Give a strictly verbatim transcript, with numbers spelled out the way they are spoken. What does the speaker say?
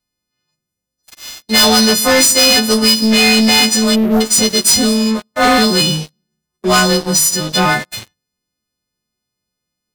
Now on the first day of the week, Mary Magdalene went to the tomb early, while it was still dark.